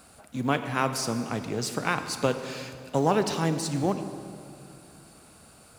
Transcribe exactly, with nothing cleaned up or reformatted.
You might have some ideas for apps, but a lot of times you won't